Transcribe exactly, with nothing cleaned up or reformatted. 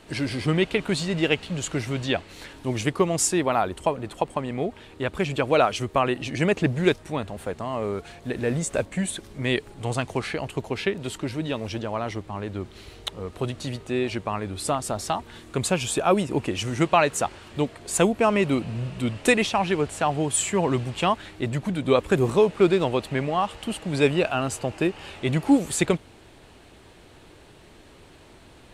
Je, je, je mets quelques idées directives de ce que je veux dire. Donc je vais commencer voilà, les, trois, les trois premiers mots et après je vais dire voilà, je veux parler, je vais mettre les bullet points en fait, hein, euh, la, la liste à puce, mais dans un crochet, entre crochets de ce que je veux dire. Donc je vais dire voilà, je veux parler de euh, productivité, je vais parler de ça, ça, ça. Comme ça je sais, ah oui, ok, je veux, je veux parler de ça. Donc ça vous permet de, de télécharger votre cerveau sur le bouquin et du coup de, de, après de re-uploader dans votre mémoire tout ce que vous aviez à l'instant T. Et du coup c'est comme